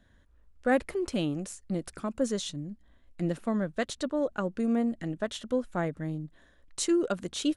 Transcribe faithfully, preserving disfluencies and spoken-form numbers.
Bread contains, in its composition, in the form of vegetable albumin and vegetable fibrin, two of the chief